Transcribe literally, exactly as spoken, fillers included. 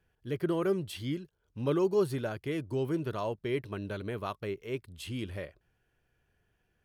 لکنورم جھیل ملوگو ضلع کے گووندراؤپیٹ منڈل میں واقع ایک جھیل ہے۔